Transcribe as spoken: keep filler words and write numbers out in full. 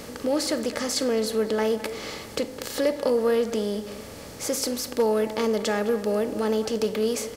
Most of the customers would like to flip over the systems board and the driver board one hundred eighty degrees.